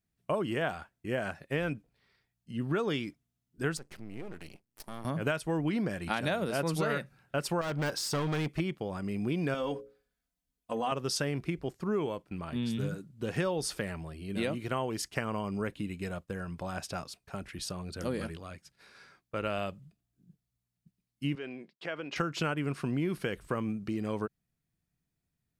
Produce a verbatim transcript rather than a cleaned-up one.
Oh, yeah, yeah. And you really, there's a community. Uh-huh. And that's where we met each I other. I know, that's, that's what I'm where, saying. That's where I've met so many people. I mean, we know a lot of the same people through Up in Mike's, mm-hmm. the the Hills family. You know, yep. you can always count on Ricky to get up there and blast out some country songs everybody oh, yeah. likes. But uh, even Kevin Church, not even from MUFIC, from being over